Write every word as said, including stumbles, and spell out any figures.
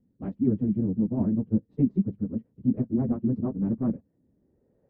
Last year, Attorney General Bill Barr invoked the state secrets privilege to keep F B I documents about the matter private.